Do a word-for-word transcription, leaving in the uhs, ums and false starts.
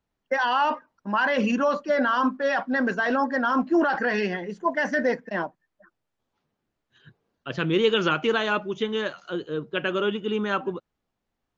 कि आप हमारे हीरोज के नाम पे अपने मिसाइलों के नाम क्यों रख रहे हैं, इसको कैसे देखते हैं आप? अच्छा, मेरी अगर जाती राय आप पूछेंगे कैटेगोरिकली मैं आपको